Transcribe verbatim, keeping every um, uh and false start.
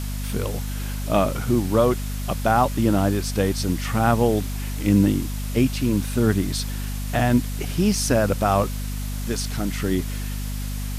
Phil, uh, who wrote about the United States and traveled in the eighteen thirties. And he said about this country,